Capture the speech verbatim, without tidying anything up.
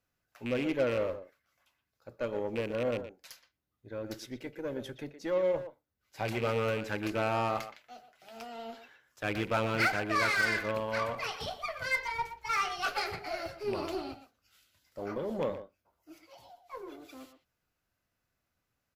엄마 일하러 갔다가 오면은 이렇게 집이 깨끗하면 좋겠죠? 자기 방은 자기가 자기 방은 자기가 청소. 엄마 똥 너무